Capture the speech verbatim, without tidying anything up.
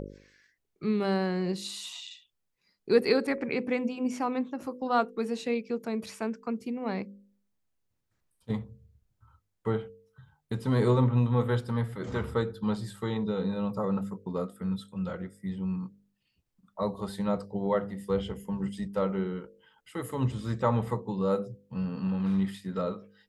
Mas eu até eu até apre aprendi inicialmente na faculdade, depois achei aquilo tão interessante que continuei. sim, pois. Eu também, eu lembro-me de uma vez também fe ter feito, mas isso foi ainda ainda não estava na faculdade, foi no secundário, fiz um algo relacionado com o arco e flecha, fomos visitar, eh, acho que foi fomos visitar uma faculdade, um uma universidade,